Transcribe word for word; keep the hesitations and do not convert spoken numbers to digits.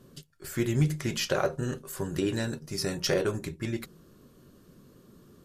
Für die Mitgliedstaaten, von denen diese Entscheidung gebilligt